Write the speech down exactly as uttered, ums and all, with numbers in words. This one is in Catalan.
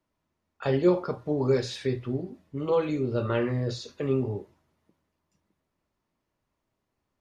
Allò que pugues fer tu, no li ho demanes a ningú.